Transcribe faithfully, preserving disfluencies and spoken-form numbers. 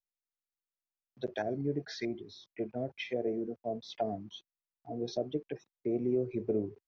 The Talmudic sages did not share a uniform stance on the subject of Paleo-Hebrew.